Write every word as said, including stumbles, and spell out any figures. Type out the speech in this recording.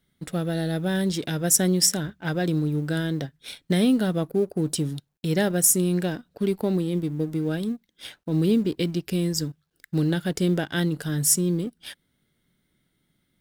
Abantu abalala bangi abasanyusa abali mu Uganda naye ng'abakuukuutivu era abasinga kuliko omuyimbi Bobi Wine, omuyimbi Eddie Kenzo, munnakatemba Anne Kansiime